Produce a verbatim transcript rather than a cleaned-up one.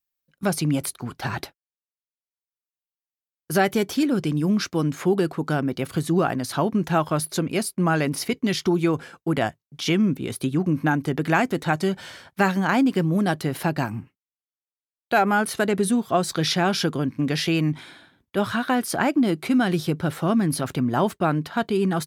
was ihm jetzt gut tat. Seit der Thilo den Jungspund Vogelgucker mit der Frisur eines Haubentauchers zum ersten Mal ins Fitnessstudio oder Gym, wie es die Jugend nannte, begleitet hatte, waren einige Monate vergangen. Damals war der Besuch aus Recherchegründen geschehen, doch Haralds eigene kümmerliche Performance auf dem Laufband hatte ihn aus